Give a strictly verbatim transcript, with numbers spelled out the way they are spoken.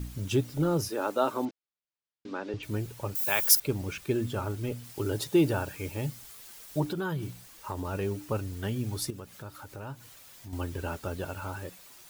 जितना ज़्यादा हम मैनेजमेंट और टैक्स के मुश्किल जाल में उलझते जा रहे हैं, उतना ही हमारे ऊपर नई मुसीबत का खतरा मंडराता जा रहा है।